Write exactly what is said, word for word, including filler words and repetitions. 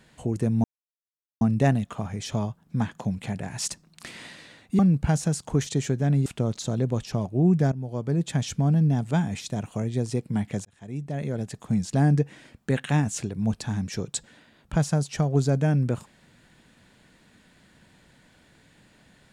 خورده ماندن کاهش‌ها محکوم کرده است. ایران پس از کشته شدن هفتاد ساله با چاقو در مقابل چشمان نوه‌اش در خارج از یک مرکز خرید در ایالت کوینزلند به قتل متهم شد. پس از چاقو زدن به